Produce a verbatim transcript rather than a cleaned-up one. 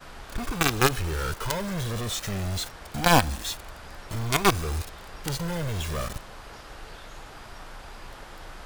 People who live here call these little streams Nuns, and one of them is Nanny's Run.